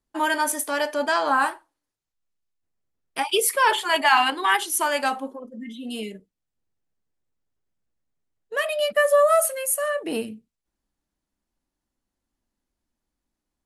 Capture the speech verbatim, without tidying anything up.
Amor, a nossa história toda lá. É isso que eu acho legal. Eu não acho só legal por conta do dinheiro. Mas ninguém casou lá, você nem sabe.